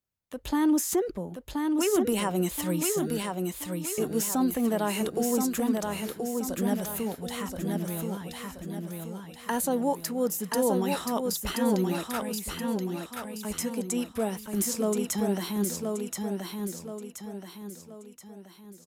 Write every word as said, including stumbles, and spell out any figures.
The plan was simple. The plan was we would simple. be having a threesome. We would be having a threesome. It was something that I had always dreamt that I had always but never thought would happen in real life. Would happen in real life. As I walked towards the door, my heart was pounding. My heart was pounding like crazy. I took a deep breath and slowly turned the handle. Slowly turned the handle. Slowly turned the handle. Slowly turned the handle.